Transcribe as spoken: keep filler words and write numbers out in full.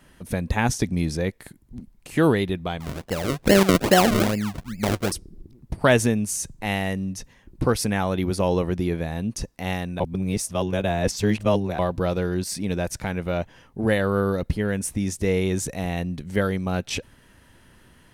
fantastic music curated by Marco. And Marco's presence and personality was all over the event, and our brothers, you know, that's kind of a rarer appearance these days, and very much